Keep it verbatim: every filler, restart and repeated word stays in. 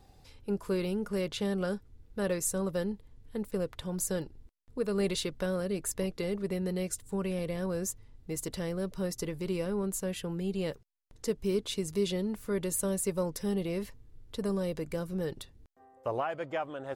including Claire Chandler, Matt O'Sullivan and Philip Thompson. With a leadership ballot expected within the next forty-eight hours, Mister Taylor posted a video on social media to pitch his vision for a decisive alternative to the Labor government. The Labor government has